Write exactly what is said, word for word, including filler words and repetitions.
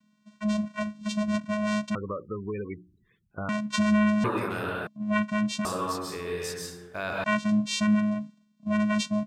Talk about the way that we uh, songs is uh